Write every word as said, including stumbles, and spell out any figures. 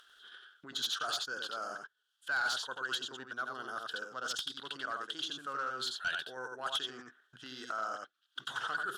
We just trust that uh, vast corporations will be benevolent enough to let us keep looking at our vacation photos right. or watching the uh, pornography